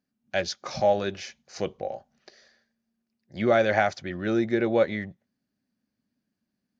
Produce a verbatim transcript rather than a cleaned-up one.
as college football. You either have to be really good at what you're